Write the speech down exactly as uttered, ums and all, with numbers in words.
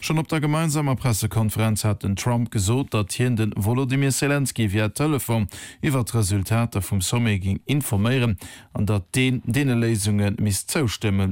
Schon op der gemeinsamer Pressekonferenz hat den Trump gesot, dat hien den Volodymyr Zelensky via Telefon iwwer d Resultate vum Sommet ging informieren an dat den dene Lesungen mis zoustimmen